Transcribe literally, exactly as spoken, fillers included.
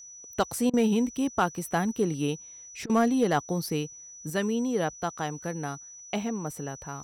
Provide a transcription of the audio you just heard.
تقسیم ہند کے پاکستان کے لیے شمالی علاقوں سے زمینی رابطہ قائم کرنا اہم مسئلہ تھا۔